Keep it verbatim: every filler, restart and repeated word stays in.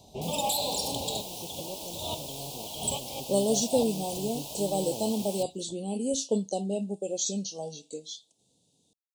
La lògica binària treballa tant amb variables binàries com també amb operacions lògiques.